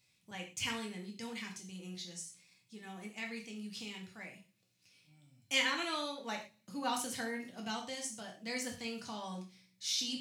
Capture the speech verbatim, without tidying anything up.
like telling them you don't have to be anxious, you know, in everything you can pray. And I don't know, like, who else has heard about this, but there's a thing called sheep